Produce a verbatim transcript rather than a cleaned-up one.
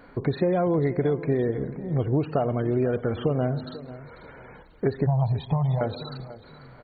Porque si hay algo que creo que nos gusta a la mayoría de personas es que las historias